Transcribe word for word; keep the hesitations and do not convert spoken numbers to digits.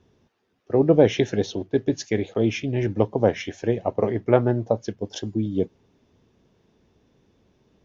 Proudové šifry jsou typicky rychlejší než blokové šifry a pro implementaci potřebují jednoduchý kód.